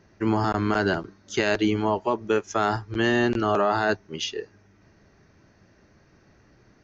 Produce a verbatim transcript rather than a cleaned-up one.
محمدم کریم آقا بفهمه ناراحت میشه